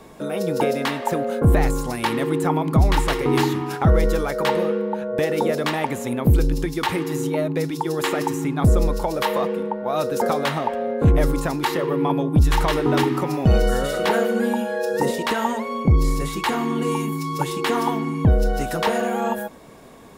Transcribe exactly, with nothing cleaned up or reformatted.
Lane you getting into, fast lane. Every time I'm gone, it's like an issue. I read you like a book, better yet a magazine. I'm flipping through your pages, yeah, baby, you're a sight to see. Now some call it fucking, while others call it humping. Every time we share it, mama, we just call it loving. Come on, girl. She love me, then she don't. Said she gon' leave, but she gon'. Think I'm better off